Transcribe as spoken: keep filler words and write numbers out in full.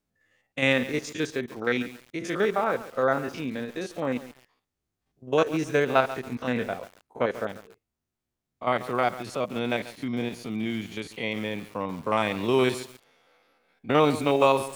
And it's just a great, it's a great vibe around the team. And at this point, what is there left to complain about, quite frankly? All right, to wrap this up in the next two minutes, some news just came in from Brian Lewis. Nerlens Noel's